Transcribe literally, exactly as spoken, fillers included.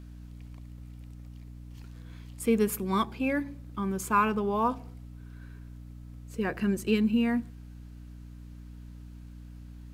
See this lump here on the side of the wall? See how it comes in here?